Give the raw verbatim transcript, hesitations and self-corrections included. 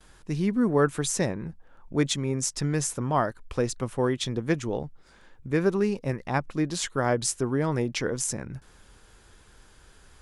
The Hebrew word for sin, which means to miss the mark placed before each individual, vividly and aptly describes the real nature of sin.